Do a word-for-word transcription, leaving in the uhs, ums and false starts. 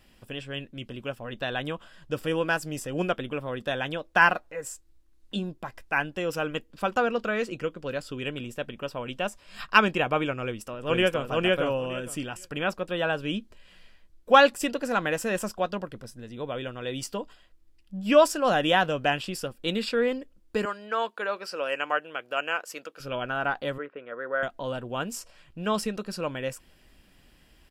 Finish Rain, mi película favorita del año. The Fabelmans, mi segunda película favorita del año. Tar es impactante, o sea, me falta verlo otra vez y creo que podría subir en mi lista de películas favoritas. Ah, mentira, Babylon no lo he visto. Es la única que me falta, pero sí, las primeras cuatro ya las vi. ¿Cuál siento que se la merece de esas cuatro? Porque pues les digo, Babylon no lo he visto. Yo se lo daría a The Banshees of Inisherin, pero no creo que se lo den a Martin McDonagh. Siento que se lo van a dar a Everything Everywhere All at Once. No siento que se lo merezca.